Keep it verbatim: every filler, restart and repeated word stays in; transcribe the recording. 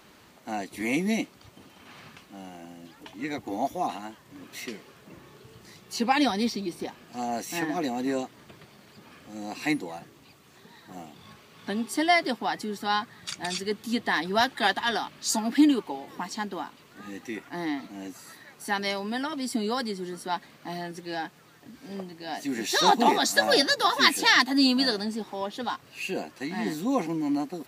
啊均匀，嗯、呃、一个光滑哈皮儿。七八两的是一些。啊，七八两的，嗯、呃、很多，啊。蹬起来的话，就是说，嗯、呃，这个地单越个大了，商品率高，花钱多。哎对。嗯。嗯。现在我们老百姓要的就是说，嗯、呃，这个。嗯，这个就是实惠，多实惠，那多花钱，他就因为这个东西好，是吧？是，他一入上那那都。